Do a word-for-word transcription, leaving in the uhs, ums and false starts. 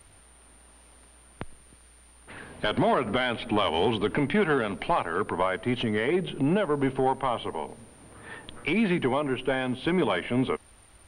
At more advanced levels, the computer and plotter provide teaching aids never before possible. Easy to understand simulations of